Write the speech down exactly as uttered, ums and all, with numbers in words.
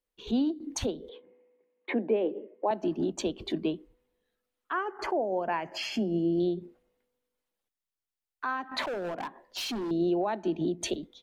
he take today? What did he take today? Atora chi. Atora chi. What did he take?